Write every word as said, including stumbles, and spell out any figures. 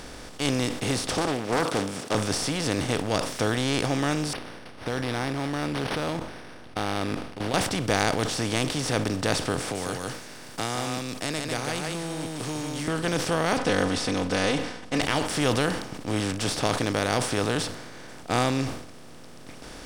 in his total work of, of the season, hit, what, thirty-eight home runs? thirty-nine home runs or so? Um, lefty bat, which the Yankees have been desperate for. Um, and a and guy, a guy who, who you're going to throw out there every single day. An outfielder. We were just talking about outfielders. Um,